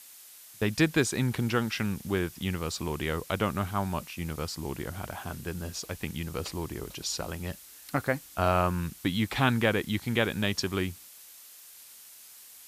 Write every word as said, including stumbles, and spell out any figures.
They did this in conjunction with Universal Audio. I don't know how much Universal Audio had a hand in this. I think Universal Audio are just selling it. Okay. Um, but you can get it. You can get it natively.